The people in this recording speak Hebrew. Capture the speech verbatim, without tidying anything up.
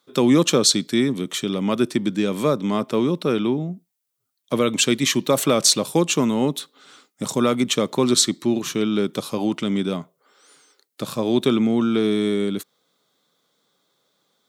טעויות שעשיתי, וכשלמדתי בדיעבד מה הטעויות האלו, אבל גם כשהייתי שותף להצלחות שונות, אני יכול להגיד שהכל זה סיפור של תחרות למידה. תחרות אל מול